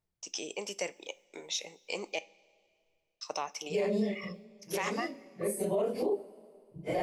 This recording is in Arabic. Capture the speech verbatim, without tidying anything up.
انت ايه، انت تربيه مش ان... ان... خضعتي ليها. جميل فاهمه. جميل بس برضو